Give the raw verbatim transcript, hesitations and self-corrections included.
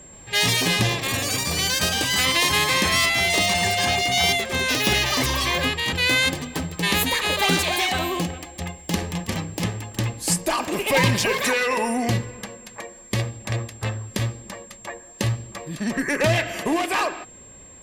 Stop the things you do. What's up?